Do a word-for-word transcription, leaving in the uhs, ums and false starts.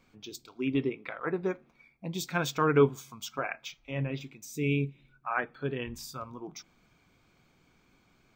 and just deleted it and got rid of it and just kind of started over from scratch. And as you can see, I put in some little